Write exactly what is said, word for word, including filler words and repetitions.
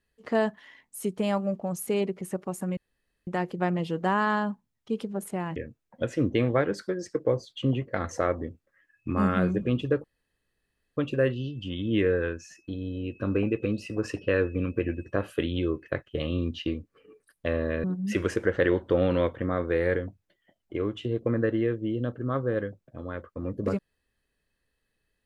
se tem algum conselho que você possa me dar que vai me ajudar. O que que você acha? Assim, tem várias coisas que eu posso te indicar, sabe? Mas Uhum. depende da quantidade de dias e também depende se você quer vir num período que tá frio, que tá quente, se Uhum. você prefere outono ou a primavera. Eu te recomendaria vir na primavera. É uma época muito